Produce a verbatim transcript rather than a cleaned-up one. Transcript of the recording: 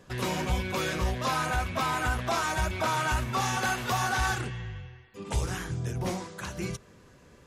No puedo parar, parar, parar, parar, parar, parar. Hora del bocadillo.